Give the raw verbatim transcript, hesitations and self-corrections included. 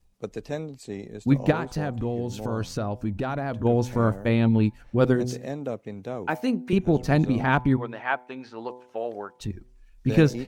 But the tendency is to we've got to have goals for ourselves. We've got to have goals for our family. Whether it's to end up in doubt. I think people tend to be happier when they have things to look forward to. Because